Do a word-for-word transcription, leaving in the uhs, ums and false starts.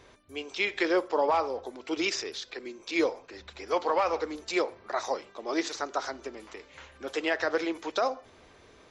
Mentir quedó probado, como tú dices, que mintió, que quedó probado que mintió Rajoy, como dices tan tajantemente. ¿No tenía que haberle imputado?